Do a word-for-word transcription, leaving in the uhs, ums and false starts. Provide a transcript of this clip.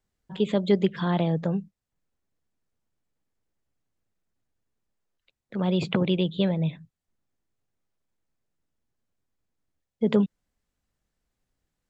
बाकी सब जो दिखा रहे हो तुम, तुम्हारी स्टोरी देखी है मैंने। तो तुम